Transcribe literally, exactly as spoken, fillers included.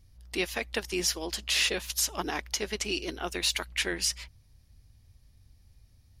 The effect of these voltage shifts on activity in other structures